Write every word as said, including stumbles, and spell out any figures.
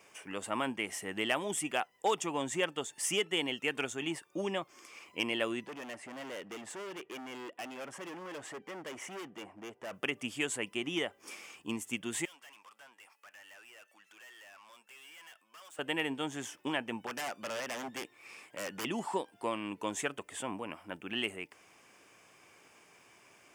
los amantes de la música, ocho conciertos, siete en el Teatro Solís, uno en el Auditorio Nacional del Sodre, en el aniversario número setenta y siete de esta prestigiosa y querida institución tan importante para la vida cultural montevideana. Vamos a tener entonces una temporada verdaderamente eh, de lujo, con conciertos que son, bueno, naturales de